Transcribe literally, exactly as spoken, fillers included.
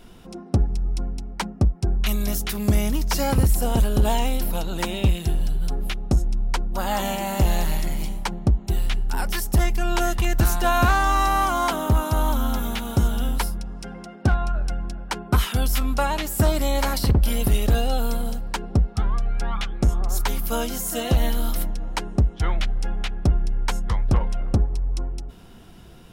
And there's too many jealous of the life I live. Why? I'll just take a look at the stars. I heard somebody say that I should give it up. Speak for yourself.